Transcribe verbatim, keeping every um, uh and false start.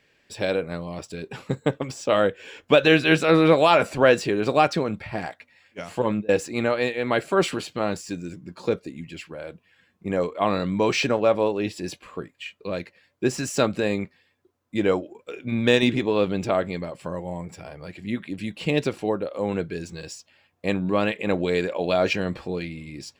just had it and I lost it. I'm sorry, but there's there's there's a lot of threads here. There's a lot to unpack yeah. from this. You know, and, and my first response to the, the clip that you just read, you know, on an emotional level at least, is preach. Like, this is something, you know, many people have been talking about for a long time. Like, if you if you can't afford to own a business and run it in a way that allows your employees